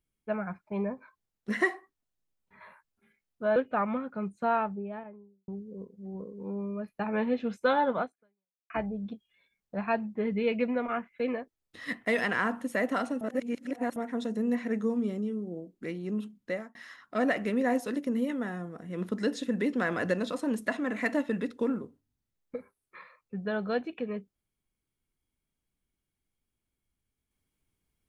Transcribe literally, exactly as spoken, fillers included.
ده معفنة. فقلت طعمها كان صعب يعني و- و- وما استحملهاش، واستغرب اصلا حد يجيب لحد هدية جبنة معفنة. ايوه، انا قعدت ساعتها اصلا فتره كتير لك ناس احنا مش عايزين نحرجهم يعني وجايين وبتاع. اه لا جميل، عايز اقول لك ان هي ما هي ما فضلتش في البيت، ما, ما قدرناش اصلا نستحمل ريحتها في البيت كله. الدرجة دي كانت.